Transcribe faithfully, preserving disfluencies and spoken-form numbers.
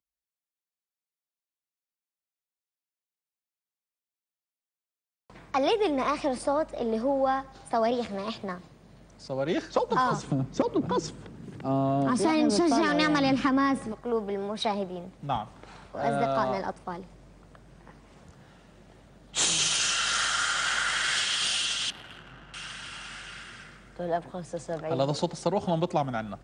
قلد لنا اخر صوت اللي هو صواريخنا احنا. صواريخ؟ صوت القصف. آه. صوت القصف آه. عشان نشجع ونعمل الحماس بقلوب المشاهدين. نعم. واصدقائنا آه. الاطفال. طيب خمسة وسبعين. هلا هذا صوت الصاروخ لما بيطلع من عندنا.